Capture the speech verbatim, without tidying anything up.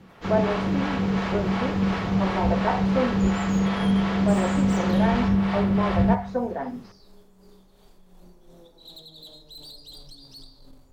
Quan els fills són xics, el mal de cap són xics. Quan els fills són grans, el mal de cap són grans.